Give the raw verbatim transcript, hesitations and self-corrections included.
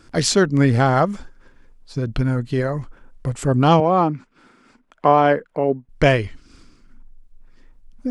"I certainly have," said Pinocchio, "but from now on I obey."